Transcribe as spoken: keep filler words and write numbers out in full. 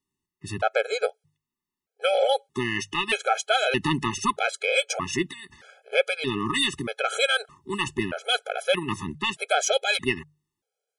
¿Que se te ha perdido? No, que está desgastada de tantas sopas que he hecho. Así que le he pedido a los reyes que me trajeran unas piedras más para hacer una fantástica sopa de piedra.